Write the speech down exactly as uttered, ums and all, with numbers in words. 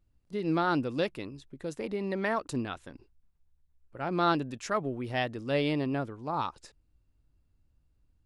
Didn't mind the lickings because they didn't amount to nothing. But I minded the trouble we had to lay in another lot.